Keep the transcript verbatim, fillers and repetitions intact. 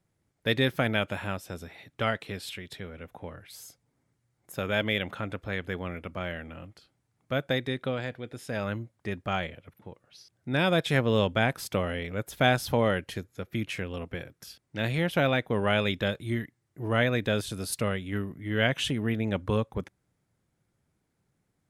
They did find out the house has a dark history to it, of course. So that made them contemplate if they wanted to buy or not. But they did go ahead with the sale and did buy it, of course. Now that you have a little backstory, let's fast forward to the future a little bit. Now here's what I like what Riley does. You Riley does to the story. You you're actually reading a book with